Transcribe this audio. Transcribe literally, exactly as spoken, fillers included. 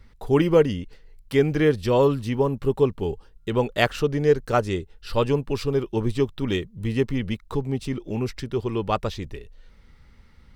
খড়িবাড়ি কেন্দ্রের জল জীবন প্রকল্প এবং একশো দিনের কাজে স্বজনপোষণের অভিযোগ তুলে বিজেপির বিক্ষোভ মিছিল অনুষ্ঠিত হল বাতাসিতে